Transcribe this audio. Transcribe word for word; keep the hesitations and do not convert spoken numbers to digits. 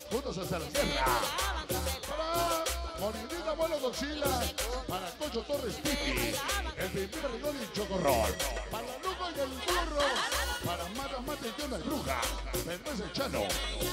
Juntos hasta la tierra. Para Morinita Abuelo Godzilla. Para Cocho Torres Pipi. El primer rigor y Chocorrol. Para Lugo y el Burro. Para Mata Mate y Yona y Bruja. Permese Chano.